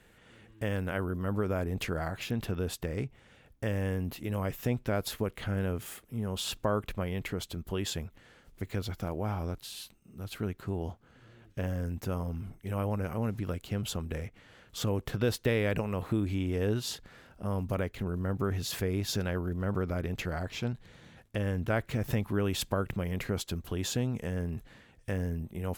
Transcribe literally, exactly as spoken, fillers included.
And I remember that interaction to this day. And, you know, I think that's what kind of, you know, sparked my interest in policing, because I thought, wow, that's, that's really cool. And, um, you know, I want to, I want to be like him someday. So to this day, I don't know who he is, um, but I can remember his face, and I remember that interaction. And that, I think, really sparked my interest in policing. And, and, you know,